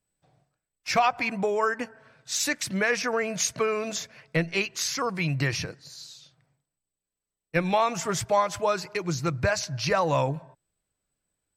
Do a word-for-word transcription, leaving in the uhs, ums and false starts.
chopping board, six measuring spoons, and eight serving dishes. And Mom's response was, it was the best Jell-O